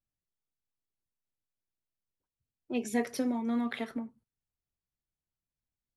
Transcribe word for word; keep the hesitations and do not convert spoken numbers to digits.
Exactement, non, non, clairement.